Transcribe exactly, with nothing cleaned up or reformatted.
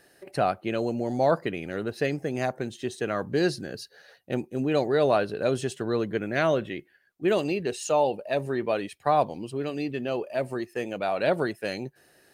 TikTok, you know, when we're marketing, or the same thing happens just in our business, and, and we don't realize it. That was just a really good analogy. We don't need to solve everybody's problems. We don't need to know everything about everything.